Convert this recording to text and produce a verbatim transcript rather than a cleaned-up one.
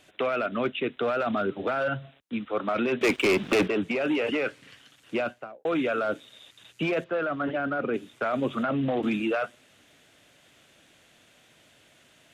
toda la noche, toda la madrugada, informarles de que desde el día de ayer y hasta hoy a las siete de la mañana registrábamos una movilidad